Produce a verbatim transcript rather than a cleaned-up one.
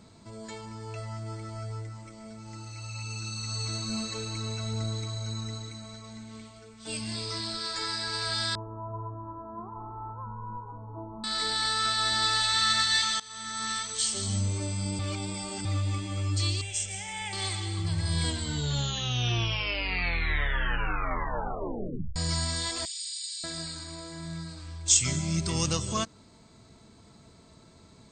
许多的花。